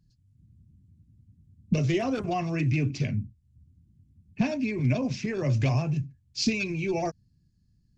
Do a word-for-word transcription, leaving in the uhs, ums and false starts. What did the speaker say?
But the other one rebuked him. Have you no fear of God, seeing you are